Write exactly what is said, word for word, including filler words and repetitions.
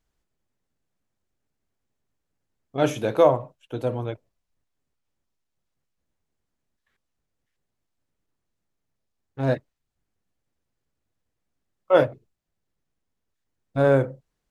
Ouais, je suis d'accord. Je suis totalement d'accord. Ouais. Ouais. Ouais.